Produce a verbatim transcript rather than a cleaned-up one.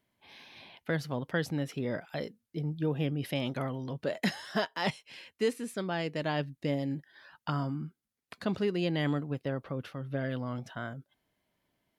First of all, the person that's here, I, and you'll hear me fangirl a little bit. I, this is somebody that I've been um, completely enamored with their approach for a very long time.